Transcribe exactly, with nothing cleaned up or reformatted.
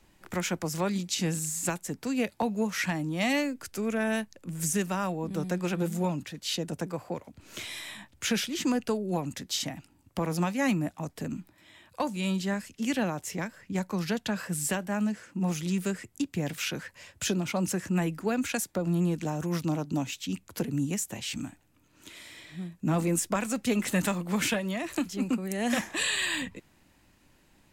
Proszę pozwolić, zacytuję ogłoszenie, które wzywało do tego, żeby włączyć się do tego chóru. Przyszliśmy tu łączyć się. Porozmawiajmy o tym. O więziach i relacjach jako rzeczach zadanych, możliwych i pierwszych, przynoszących najgłębsze spełnienie dla różnorodności, którymi jesteśmy. No więc bardzo piękne to ogłoszenie. Dziękuję.